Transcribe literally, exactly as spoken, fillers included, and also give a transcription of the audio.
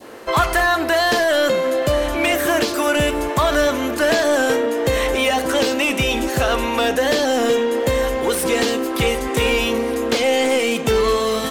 Otamdan mehr ko'rib onamdan yaqin eding hammadan o'zgarib ketding ey do'st.